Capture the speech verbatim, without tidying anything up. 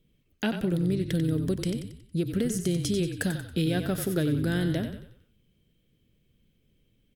Apollo Milton Obote ye pulezidenti yekka eyakafuga Uganda